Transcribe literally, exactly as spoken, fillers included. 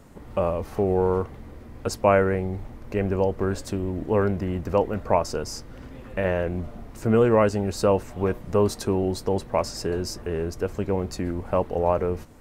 uh, for aspiring game developers to learn the development process, and familiarizing yourself with those tools, those processes is definitely going to help a lot of